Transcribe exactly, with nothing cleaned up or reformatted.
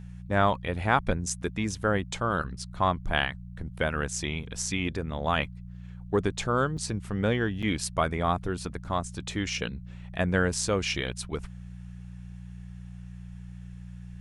Now, it happens that these very terms, compact, confederacy, accede, and the like, were the terms in familiar use by the authors of the Constitution and their associates with